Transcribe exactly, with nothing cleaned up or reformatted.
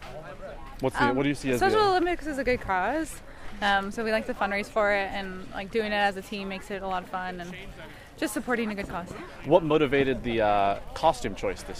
What's the, um, what do you see as Special the, Olympics is a good cause, um, so we like to fundraise for it, and like doing it as a team makes it a lot of fun, and just supporting a good cause. What motivated the uh, costume choice this